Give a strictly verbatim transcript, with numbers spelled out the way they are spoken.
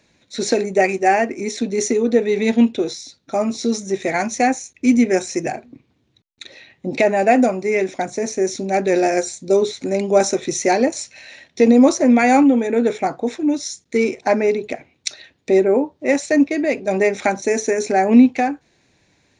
Su solidaridad y su deseo de vivir juntos, con sus diferencias y diversidad. En Canadá, donde el francés es una de las dos lenguas oficiales, tenemos el mayor número de francófonos de América. Pero es en Quebec, donde el francés es la única